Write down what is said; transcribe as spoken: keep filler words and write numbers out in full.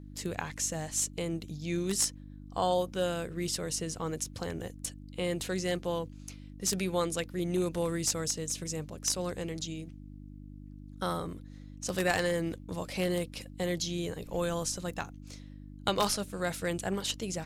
to access and use all the resources on its planet. And for example, this would be ones like renewable resources, for example, like solar energy, um, stuff like that, and then volcanic energy, like oil, stuff like that. Um, also for reference, I'm not sure the exact